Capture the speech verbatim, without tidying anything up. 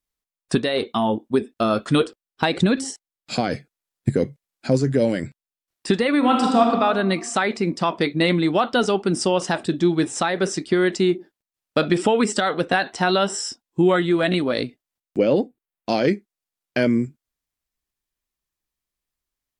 Today uh, with uh, Knut. Hi, Knut. Hi, Nico. How's it going? Today we want to talk about an exciting topic, namely, what does open source have to do with cybersecurity? But before we start with that, tell us, who are you anyway? Well, I am